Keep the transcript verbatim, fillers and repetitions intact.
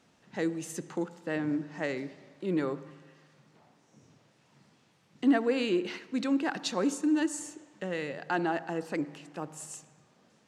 how we support them, how, you know, in a way, we don't get a choice in this, uh, and I, I think that's